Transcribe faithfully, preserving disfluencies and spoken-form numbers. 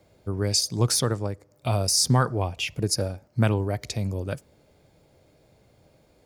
Her wrist looks sort of like a smartwatch, but it's a metal rectangle that